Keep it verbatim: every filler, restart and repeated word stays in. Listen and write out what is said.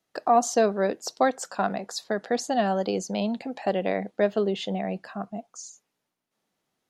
also wrote sports comics for Personality's main competitor Revolutionary Comics.